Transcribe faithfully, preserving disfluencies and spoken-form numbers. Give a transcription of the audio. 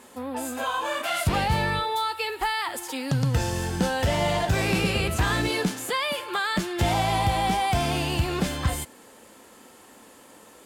Swear I'm walking past you, but every time you say my name, I